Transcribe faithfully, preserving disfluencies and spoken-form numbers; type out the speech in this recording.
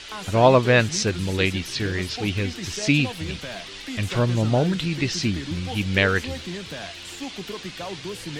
At all events, said Milady seriously, he has deceived me, and from the moment he deceived me, he merited it.